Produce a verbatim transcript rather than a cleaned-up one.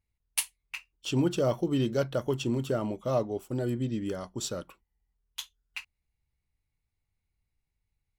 Kimu kyakubiri gattako kimu kya mukaaga ofuna bibiri bya kusatu.